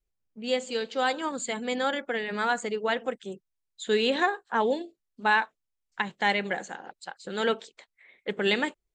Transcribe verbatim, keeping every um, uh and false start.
dieciocho años o seas menor, el problema va a ser igual porque su hija aún va a estar embarazada. O sea, eso no lo quita. El problema es